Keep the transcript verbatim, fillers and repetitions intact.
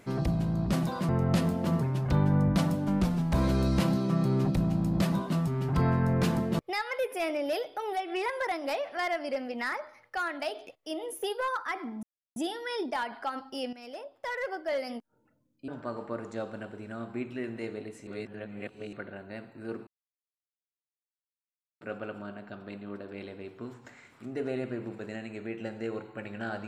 நமது சேனலில் உங்கள் விளம்பரங்கள் வர விரும்பினால் contact in Siva at Gmail dot com இமெயிலில் தொடர்பு கொள்ளுங்கள். இப்போ பார்க்க போகிற ஜாப் என்ன பார்த்தீங்கன்னா, வீட்டில் இருந்தே வேலை செய்யப்படுறாங்க. இது ஒரு பிரபலமான கம்பெனியோட வேலை வாய்ப்பு. இந்த வேலை வாய்ப்பு பார்த்தீங்கன்னா நீங்கள் வீட்டிலேருந்தே ஒர்க் பண்ணிங்கன்னா அதிக